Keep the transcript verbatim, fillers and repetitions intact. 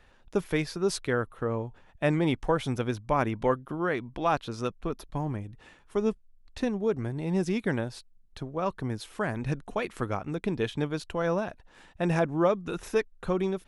The face of the Scarecrow and many portions of his body bore great blotches of Put's pomade, for the Tin Woodman, in his eagerness to welcome his friend, had quite forgotten the condition of his toilette, and had rubbed the thick coating of